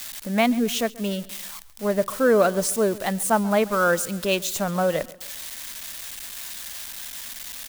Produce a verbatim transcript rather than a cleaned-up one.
The men who shook me were the crew of the sloop and some laborers engaged to unload it.